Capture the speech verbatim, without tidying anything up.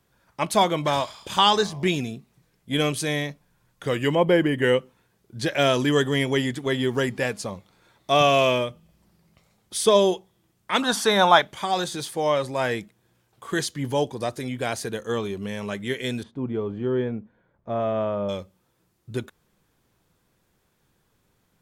I'm talking about polished beanie. You know what I'm saying? Cause you're my baby girl. Uh, Leroy Green, where you where you rate that song? Uh, so I'm just saying, like, polished as far as like crispy vocals. I think you guys said it earlier, man. Like, you're in the studios, you're in uh, the